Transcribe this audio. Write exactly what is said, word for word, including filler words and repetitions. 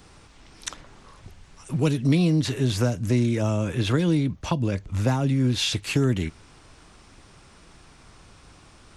What it means is that the uh, Israeli public values security.